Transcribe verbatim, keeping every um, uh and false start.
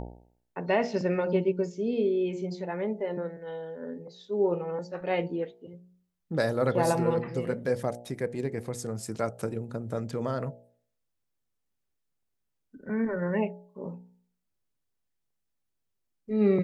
Adesso se me lo chiedi così, sinceramente non, nessuno, non saprei dirti Beh, allora chi ha la questo dov- voce. dovrebbe farti capire che forse non si tratta di un cantante umano. Ah, ecco. Mm.